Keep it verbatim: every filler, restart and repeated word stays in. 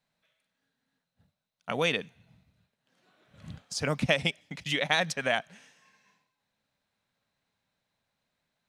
I waited. I said, okay, could you add to that?